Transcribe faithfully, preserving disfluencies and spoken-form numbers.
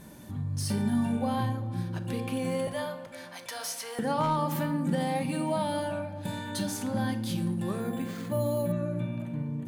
Once in a while I pick it up, I dust it off, and there you are, just like you were before.